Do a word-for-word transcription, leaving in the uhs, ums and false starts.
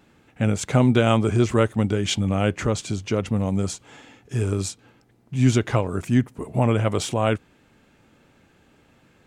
and it's come down to his recommendation, and I trust his judgment on this, is use a color. If you wanted to have a slide